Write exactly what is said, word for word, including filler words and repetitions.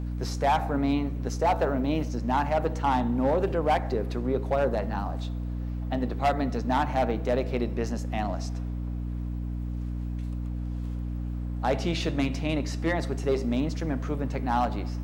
The staff, remain, the staff that remains does not have the time nor the directive to reacquire that knowledge, and the department does not have a dedicated business analyst. I T should maintain experience with today's mainstream improvement technologies.